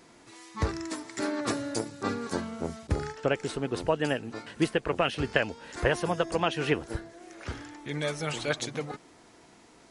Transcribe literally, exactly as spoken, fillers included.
Rekli su mi, gospodine, vi ste promašili temu. Pa ja sam onda promašio život. I ne znam šta će da bude.